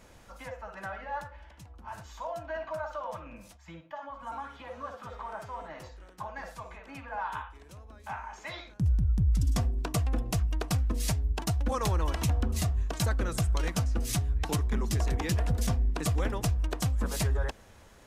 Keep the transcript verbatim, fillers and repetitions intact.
Fiestas de Navidad al son del corazón. Sintamos la magia en nuestros corazones con esto que vibra así. Bueno, bueno, bueno. Saquen a sus parejas porque lo que se viene es bueno. Se metió ya.